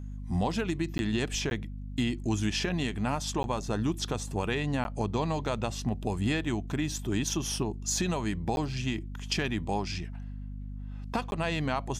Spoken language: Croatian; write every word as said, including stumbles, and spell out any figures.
Može li biti ljepšeg i uzvišenijeg naslova za ljudska stvorenja od onoga da smo po vjeri u Kristu Isusu sinovi Božji, kćeri Božje? Tako naime apostol